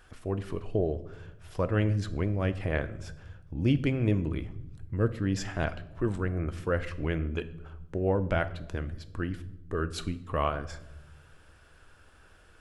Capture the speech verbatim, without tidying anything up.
forty-foot hole, fluttering his wing-like hands, leaping nimbly, Mercury's hat quivering in the fresh wind that bore back to them his brief bird-sweet cries.